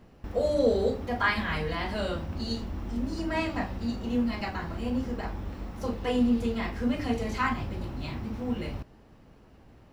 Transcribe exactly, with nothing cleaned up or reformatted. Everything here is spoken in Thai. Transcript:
โอ้จะตายหายอยู่แล้วเธออีนี่แม่งแบบอีอีดิวงานกับต่างประเทศนี่คือแบบสุดตีนจริงๆอ่ะคือไม่เคยเจอชาติไหนเป็นอย่างเงี้ยไม่พูดเลย